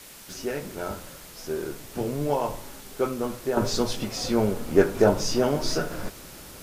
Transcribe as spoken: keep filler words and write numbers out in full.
siècle, hein, c'est, pour moi, comme dans le terme science-fiction, il y a le terme science.